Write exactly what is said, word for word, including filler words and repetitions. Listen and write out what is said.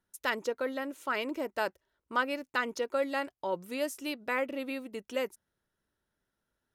तांचे कडल्यान फायन घेतात मागीर तांचे कडल्यान ऑब्वियसली बॅड रिव्यू दितलेच.